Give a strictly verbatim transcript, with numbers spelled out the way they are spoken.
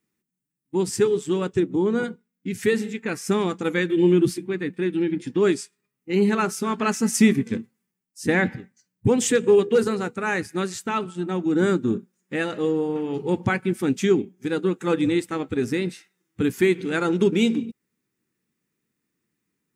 você usou a tribuna e fez indicação através do número cinquenta e três de dois mil e vinte e dois em relação à Praça Cívica, certo? Quando chegou, dois anos atrás, nós estávamos inaugurando é, o, o Parque Infantil, o vereador Claudinei estava presente, prefeito, era um domingo.